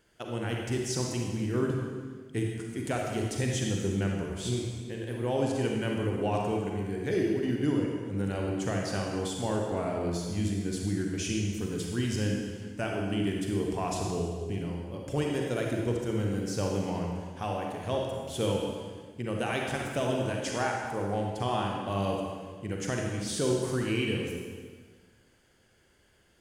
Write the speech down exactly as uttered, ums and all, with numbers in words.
when I did something weird, it, it got the attention of the members. Mm. And it would always get a member to walk over to me and be like, hey, what are you doing? And then I would try and sound real smart while I was using this weird machine for this reason. That would lead into a possible, you know, appointment that I could book them and then sell them on how I could help them. So, you know, that I kind of fell into that trap for a long time of, you know, trying to be so creative.